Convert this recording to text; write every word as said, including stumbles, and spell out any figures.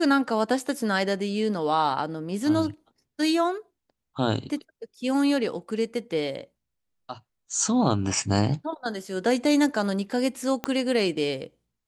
くなんか私たちの間で言うのは、あの水のはい。水温っはい。てちょっと気温より遅れてて、あ、そうなんですね。そうなんですよ。大体なんかあのにかげつ遅れぐらいで